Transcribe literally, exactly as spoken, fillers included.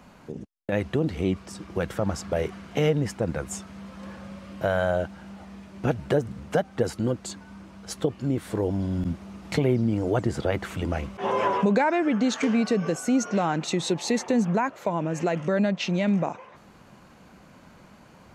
I don't hate white farmers by any standards, uh, but does, that does not stop me from claiming what is rightfully mine. Mugabe redistributed the seized land to subsistence black farmers like Bernard Chinyemba.